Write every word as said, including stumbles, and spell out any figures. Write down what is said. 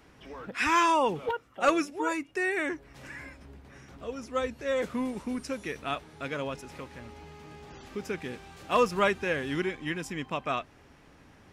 How? What I was what? right there. I was right there. Who who took it? I, I gotta watch this kill cam. Who took it? I was right there. You wouldn't. You didn't see me pop out.